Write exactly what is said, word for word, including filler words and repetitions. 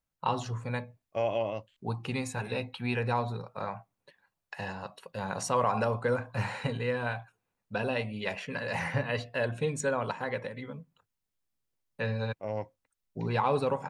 عاوز اشوف هناك. اه اه اه. والكنيسه اللي هي الكبيره دي عاوز آه، آه، يعني اصور عندها وكده اللي هي بقالها يجي عشرين ألفين سنه ولا حاجه تقريبا. آه، اه وعاوز اروح